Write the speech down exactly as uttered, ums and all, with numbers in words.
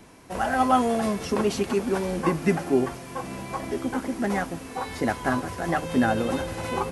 Para namang sumisikip yung dibdib ko, sabi ko, bakit ba niya ako sinaktan? Bakit ba niya ako pinalo na?